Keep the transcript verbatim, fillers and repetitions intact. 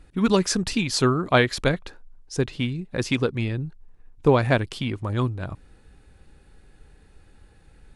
"You would like some tea, sir, I expect," said he, as he let me in, though I had a key of my own now.